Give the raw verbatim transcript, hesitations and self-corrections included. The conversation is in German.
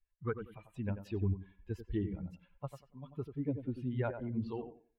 über die Faszination des Pilgerns. Was macht das Pilgern für Sie ja eben so